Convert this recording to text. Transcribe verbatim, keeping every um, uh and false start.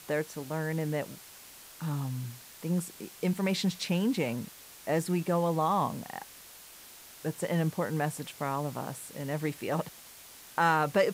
there to learn, and that um, things, information's changing as we go along. That's an important message for all of us in every field. Uh, but